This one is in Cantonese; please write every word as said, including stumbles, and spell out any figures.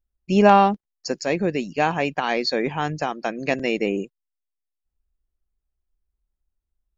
啲啦，侄仔佢哋而家喺大水坑站等緊你哋